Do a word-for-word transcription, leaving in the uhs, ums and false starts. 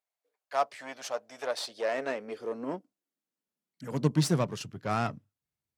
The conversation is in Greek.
κάποιου είδους αντίδραση για ένα ημίχρονο. Εγώ το πίστευα προσωπικά.